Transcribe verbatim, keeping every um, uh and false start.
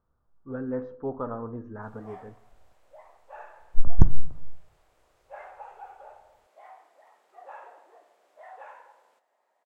Well, let's poke around his lab a little.